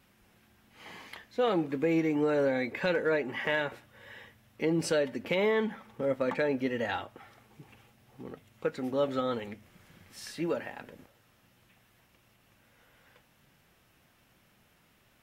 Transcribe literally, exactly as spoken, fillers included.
So I'm debating whether I cut it right in half inside the can or if I try and get it out. I'm going to put some gloves on and see what happens.